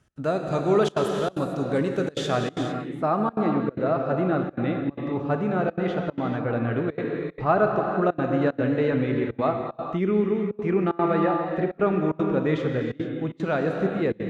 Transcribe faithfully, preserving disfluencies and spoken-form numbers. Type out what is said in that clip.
The ಖಗೋಳಶಾಸ್ತ್ರ ಮತ್ತು ಗಣಿತದ ಶಾಲೆಯು ಸಾಮಾನ್ಯ ಯುಗದ ಹದಿನಾಲ್ಕನೇ ಮತ್ತು ಹದಿನಾರನೇ ಶತಮಾನಗಳ ನಡುವೆ ಭಾರತಪ್ಪುಳ ನದಿಯ ದಂಡೆಯ ಮೇಲಿರುವ ತಿರೂರು ತಿರುನಾವಯ ತ್ರಿಪ್ರಂಗೂಡು ಪ್ರದೇಶದಲ್ಲಿ ಉಚ್ಛ್ರಾಯ ಸ್ಥಿತಿಯಲ್ಲಿದೆ.